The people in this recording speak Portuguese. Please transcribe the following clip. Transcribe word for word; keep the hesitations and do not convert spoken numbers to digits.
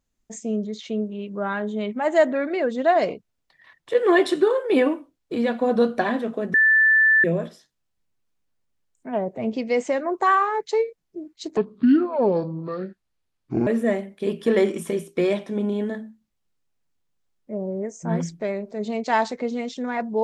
assim, distinguir igual a gente. Mas é, dormiu direito? De noite dormiu e acordou tarde, acordei horas. É, tem que ver se não tá te, te tapeando, né? Pois é, que, que le- ser esperto, menina. É, só esperto. A gente acha que a gente não é boa.